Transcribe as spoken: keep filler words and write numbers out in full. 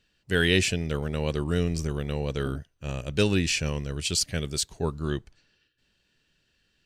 variation. There were no other runes. There were no other uh, abilities shown. There was just kind of this core group.